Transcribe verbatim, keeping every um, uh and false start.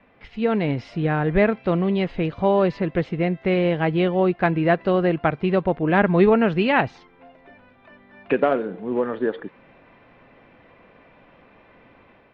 Y a Alberto Núñez Feijóo, es el presidente gallego y candidato del Partido Popular. Muy buenos días. ¿Qué tal? Muy buenos días, Cristina.